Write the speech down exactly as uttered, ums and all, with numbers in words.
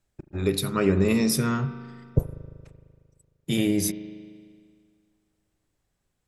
Le echas mayonesa y si